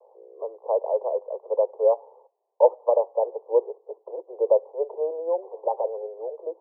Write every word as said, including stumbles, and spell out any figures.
meinem Zeitalter als, als Redakteur, oft war das dann, es wurde, es, es blieb ein Debattiergremium, das lag an den Jugendlichen,